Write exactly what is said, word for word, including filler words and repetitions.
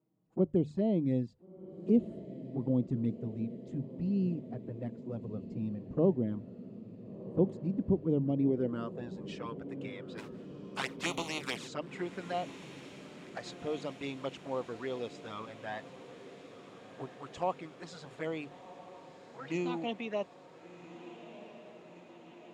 What they're saying is, if we're going to make the leap to be at the next level of team and program, folks need to put their money where their mouth is and show up at the games. And I do believe there's some truth in that. I suppose I'm being much more of a realist, though, in that we're, we're talking, this is a very new... It's not going to be that